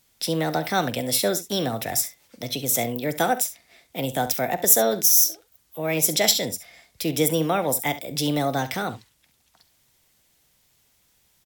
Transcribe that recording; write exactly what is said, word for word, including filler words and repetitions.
gmail dot com. Again, the show's email address that you can send your thoughts, any thoughts for episodes, or any suggestions to Disney Marvels at gmail dot com.